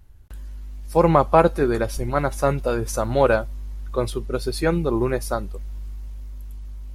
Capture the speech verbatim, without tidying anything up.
Forma parte de la Semana Santa de Zamora, con su procesión del Lunes Santo.